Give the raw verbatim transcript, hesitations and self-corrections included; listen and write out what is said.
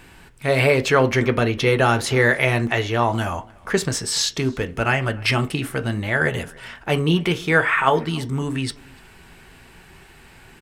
Hey, hey, it's your old drinking buddy J Dobbs here, and as y'all know, Christmas is stupid, but I am a junkie for the narrative. I need to hear how these movies